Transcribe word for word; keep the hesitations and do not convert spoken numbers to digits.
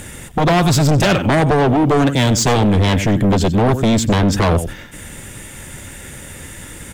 With offices in Dedham, Marlboro, Woburn, and Salem, New Hampshire, you can visit Northeast Men's Health.